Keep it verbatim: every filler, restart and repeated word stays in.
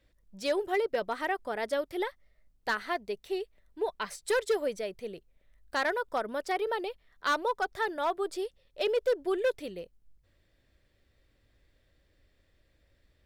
ଯେଉଁଭଳି ବ୍ୟବହାର କରାଯାଉଥିଲା, ତାହା ଦେଖି ମୁଁ ଆଶ୍ଚର୍ଯ୍ୟ ହୋଇଯାଇଥିଲି, କାରଣ କର୍ମଚାରୀମାନେ ଆମ କଥା ନ ବୁଝି ଏମିତି ବୁଲୁଥିଲେ।